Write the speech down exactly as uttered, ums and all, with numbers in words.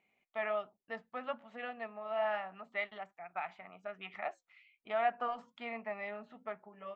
pero después lo pusieron de moda, no sé, las Kardashian y esas viejas, y ahora todos quieren tener un super